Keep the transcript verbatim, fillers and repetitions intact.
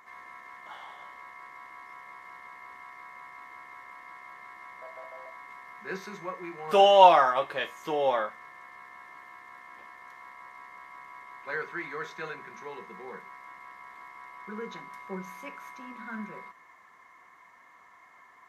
This is what we want. Thor. Okay, Thor. Player three, you're still in control of the board. Religion for sixteen hundred.